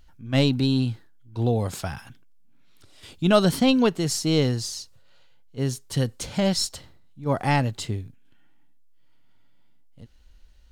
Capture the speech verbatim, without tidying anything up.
may be glorified. You know, the thing with this is, is to test your attitude.